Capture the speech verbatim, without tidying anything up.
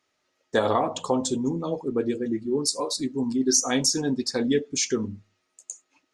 Der Rat konnte nun auch über die Religionsausübung jedes Einzelnen detailliert bestimmen.